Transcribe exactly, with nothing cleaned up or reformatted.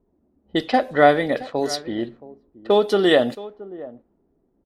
He kept driving at full speed, totally and